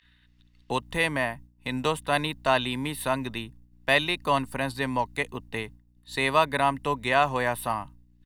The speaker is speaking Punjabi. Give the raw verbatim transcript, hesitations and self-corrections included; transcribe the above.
ਉੱਥੇ ਮੈਂ ਹਿੰਦੋਸਤਾਨੀ ਤਾਲੀਮੀ ਸੰਘ ਦੀ ਪਹਿਲੀ ਕਾਨਫਰੰਸ ਦੇ ਮੌਕੇ ਉੱਤੇ ਸੇਵਾਗਰਾਮ ਤੋਂ ਗਿਆ ਹੋਇਆ ਸਾਂ.